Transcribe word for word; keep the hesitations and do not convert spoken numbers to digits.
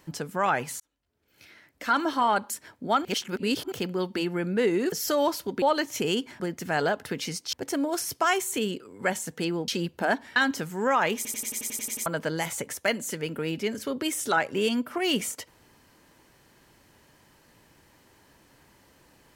of rice. Come hard, one week will be removed. The sauce will be quality will be developed, which is cheap, but a more spicy recipe will be cheaper. The amount of rice, one of the less expensive ingredients, will be slightly increased.